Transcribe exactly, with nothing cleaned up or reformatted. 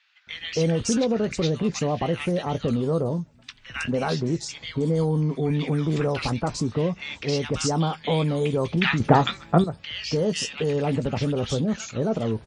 En el siglo dos después de Cristo aparece Artemidoro de Valdis, tiene un, un, un libro fantástico eh, que se llama Oneirocrítica, que es eh, la interpretación de los sueños, ¿eh? La traducción.